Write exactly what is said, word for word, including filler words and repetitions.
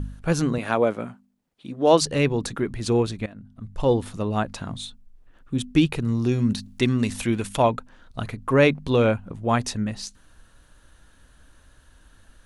Presently, however, he was able to grip his oars again and pull for the lighthouse, whose beacon loomed dimly through the fog like a great blur of whiter mist.